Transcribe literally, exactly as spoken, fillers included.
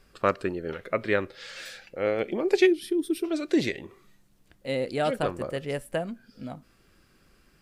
otwarty, nie wiem jak Adrian. I mam nadzieję, że się usłyszymy za tydzień. Ja otwarty też jestem. No.